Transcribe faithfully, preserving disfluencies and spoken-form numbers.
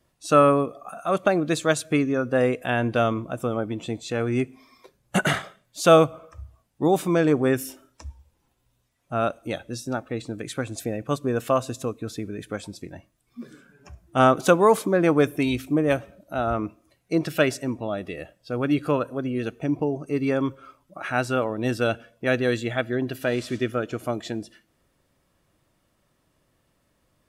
So I was playing with this recipe the other day, and um, I thought it might be interesting to share with you. So we're all familiar with, uh, yeah, this is an application of Expressions Fine, possibly the fastest talk you'll see with Expressions Fine. Uh, so we're all familiar with the familiar um, interface impl idea. So whether you call it, whether you use a pimple idiom, or hazza, or an izza, the idea is you have your interface with your virtual functions.